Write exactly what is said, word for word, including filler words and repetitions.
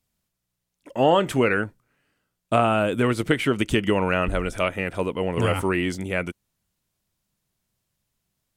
on Twitter, uh, there was a picture of the kid going around having his hand held up by one of the yeah. referees, and he had the